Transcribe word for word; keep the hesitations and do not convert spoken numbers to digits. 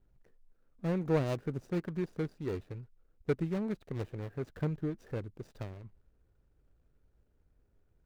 I am glad, for the sake of the association, that the youngest commissioner has come to its head at this time."